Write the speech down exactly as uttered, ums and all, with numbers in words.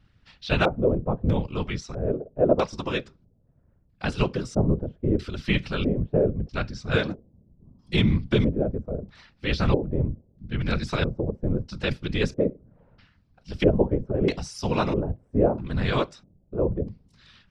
שאנחנו הנפקנו לא בישראל, אלא בארצות הברית. אז לא פרסמנו תשקיף לפי הכללים של מדינת ישראל, אם במדינת ישראל. ויש לנו עובדים במדינת ישראל שרוצים להשתתף ב-די אס פי. לפי החוק הישראלי אסור לנו להציע מניות לעובדים.